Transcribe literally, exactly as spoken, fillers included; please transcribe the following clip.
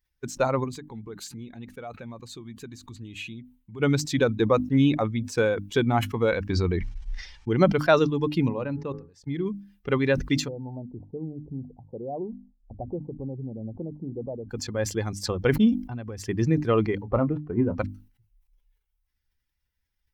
Představá rozhovor je komplexní a některá témata jsou více diskuznější. Budeme střídat debatní a více přednáškové epizody. Budeme procházet hlubokým lorem tohoto vesmíru, probírat klíčové momenty filmů, knih a seriálů a také se ponoříme do nekonečných debat, jako třeba jestli Han střelil první, anebo jestli Disney trilogie opravdu stojí za prd.